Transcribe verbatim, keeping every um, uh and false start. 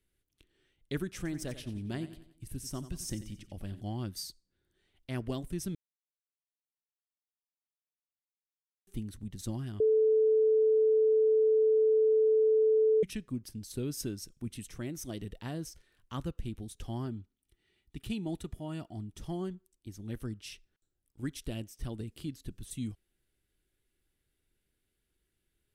Every transaction we make is for some percentage of our lives. Our wealth is a things we desire. Future goods and services, which is translated as other people's time. The key multiplier on time is leverage. Rich dads tell their kids to pursue